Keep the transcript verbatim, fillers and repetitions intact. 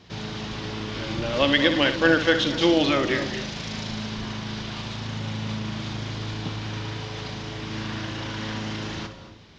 And uh, let me get my printer fixing tools out here.